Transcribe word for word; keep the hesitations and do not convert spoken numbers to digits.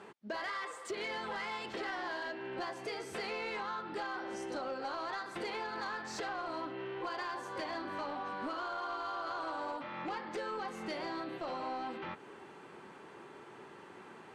But I still wake up, I still see your ghost. Oh Lord, I'm still not sure what I stand for. Oh, what do I stand for?